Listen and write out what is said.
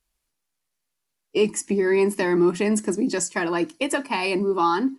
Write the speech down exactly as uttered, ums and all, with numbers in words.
experience their emotions because we just try to like, it's okay and move on.